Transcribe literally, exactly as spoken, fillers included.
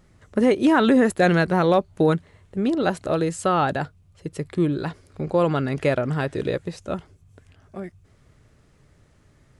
Mutta hei, ihan lyhyesti aina tähän loppuun, että millaista oli saada sitten se kyllä, kun kolmannen kerran hait yliopistoon? Oi.